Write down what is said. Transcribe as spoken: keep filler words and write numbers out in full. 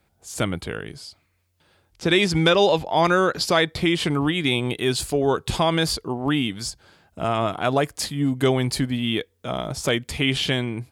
cemeteries. Today's Medal of Honor citation reading is for Thomas Reeves. Uh, I like to go into the uh, citation